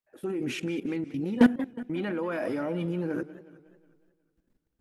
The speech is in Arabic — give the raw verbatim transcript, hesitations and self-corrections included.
سوري، مش مي من مينا. مينا اللي هو يراني مينا ده.